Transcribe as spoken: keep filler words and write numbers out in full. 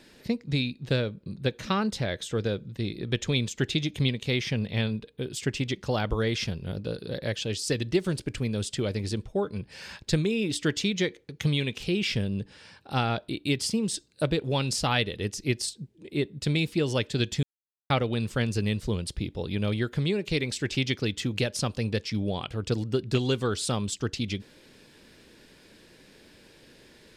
I think the the the context or the the between strategic communication and uh, strategic collaboration, uh, the actually I should say the difference between those two I think is important. To me, strategic communication uh, it, it seems a bit one-sided. It's it's it to me feels like to the tune How to Win Friends and Influence People. You know, you're communicating strategically to get something that you want or to l- deliver some strategic